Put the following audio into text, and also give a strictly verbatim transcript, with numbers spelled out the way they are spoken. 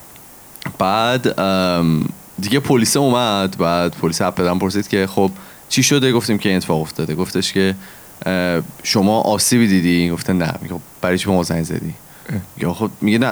بعد دیگه پلیس اومد، بعد پلیس پدرم پرسید که خب چی شده؟ گفتیم که این اتفاق افتاده. گفتش که شما آسیبی دیدی؟ گفتن نه. میگه برای چی به ما زنگ زدی؟ یا خب میگه نه